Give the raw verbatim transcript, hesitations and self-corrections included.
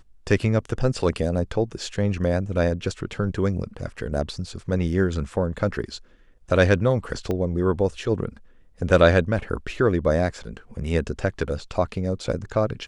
Taking up the pencil again, I told this strange man that I had just returned to England after an absence of many years in foreign countries, that I had known Crystal when we were both children, and that I had met her purely by accident when he had detected us talking outside the cottage.